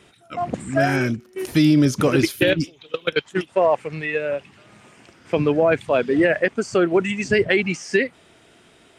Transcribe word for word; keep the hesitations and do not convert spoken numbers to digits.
Oh, man, Theme has got his feet. I don't want to go too far from the uh, from the Wi-Fi, but yeah, episode. What did you say? eighty-six.